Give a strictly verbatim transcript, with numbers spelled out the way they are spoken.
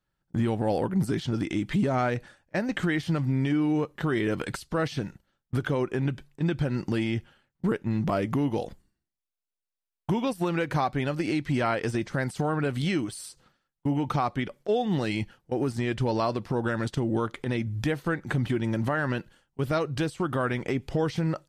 the overall organization of the A P I, and the creation of new creative expression, the code ind- independently written by Google. Google's limited copying of the A P I is a transformative use. Google copied only what was needed to allow the programmers to work in a different computing environment without disregarding a portion